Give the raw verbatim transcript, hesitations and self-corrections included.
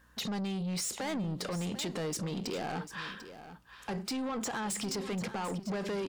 money you spend on each of those media, I do want to ask you to think about whether